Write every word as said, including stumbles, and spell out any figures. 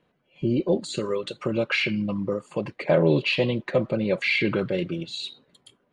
He also wrote a production number for the Carol Channing Company of Sugar Babies.